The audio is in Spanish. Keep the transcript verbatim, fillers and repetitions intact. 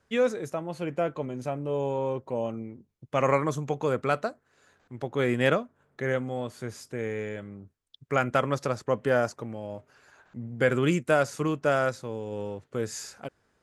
Estamos ahorita comenzando con, para ahorrarnos un poco de plata, un poco de dinero. Queremos este, mm, plantar nuestras propias como verduritas, frutas o pues